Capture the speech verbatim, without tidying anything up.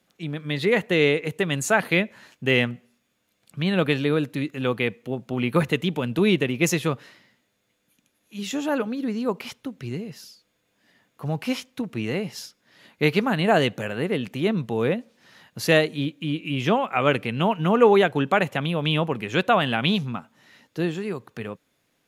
y me, me llega este, este mensaje de, miren lo que, lo que publicó este tipo en Twitter y qué sé yo. Y yo ya lo miro y digo, qué estupidez. Como qué estupidez. Qué manera de perder el tiempo, ¿eh? O sea, y, y, y yo, a ver, que no, no lo voy a culpar a este amigo mío porque yo estaba en la misma. Entonces yo digo, pero